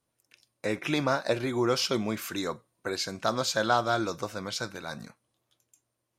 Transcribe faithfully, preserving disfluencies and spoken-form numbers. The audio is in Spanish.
El clima es riguroso y muy frío, presentándose heladas los doce meses del año.